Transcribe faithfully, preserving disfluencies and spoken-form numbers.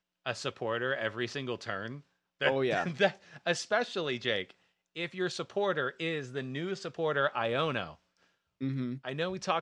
a supporter every single turn. That, oh yeah. That, especially Jake, if your supporter is the new supporter Iono. Mm-hmm. I know we talked